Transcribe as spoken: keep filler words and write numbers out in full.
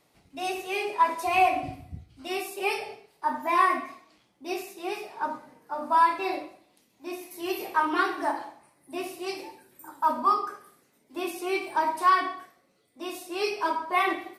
This is a chair. This is a bag. This is a, a bottle. This is a mug. This is a book. This is a chalk. This is a pen.